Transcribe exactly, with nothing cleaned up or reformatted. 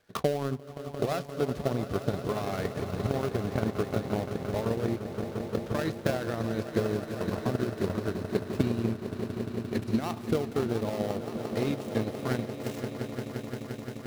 Corn, less than twenty percent rye, and more than ten percent malted barley. The price tag on this goes from one hundred to one hundred fifteen. It's not filtered at all, aged in French